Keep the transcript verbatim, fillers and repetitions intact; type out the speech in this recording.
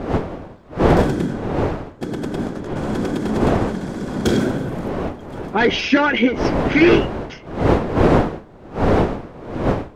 I shot his feet!